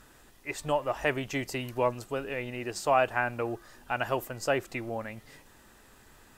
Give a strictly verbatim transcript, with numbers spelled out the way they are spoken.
It's not the heavy duty ones where you need a side handle and a health and safety warning.